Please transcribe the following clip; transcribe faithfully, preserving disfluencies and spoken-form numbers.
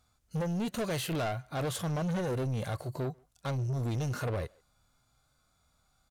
नोंनि थगायसुला आरो सनमान होनो रोङि आखुखौ आं मुगैनो ओंखारबाय।